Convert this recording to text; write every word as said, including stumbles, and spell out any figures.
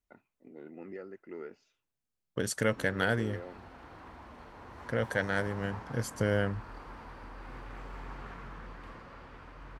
en el Mundial de Clubes? Pues creo que a Contra ese nadie. León. Creo que a nadie, man. Este,